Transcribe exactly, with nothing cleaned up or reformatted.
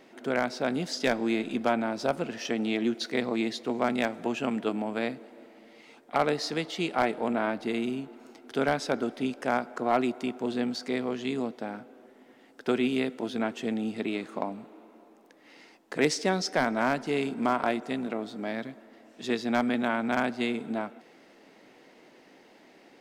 ktorá sa nevzťahuje iba na završenie ľudského jestvovania v Božom domove, ale svedčí aj o nádeji, ktorá sa dotýka kvality pozemského života, ktorý je poznačený hriechom. Kresťanská nádej má aj ten rozmer, že znamená nádej na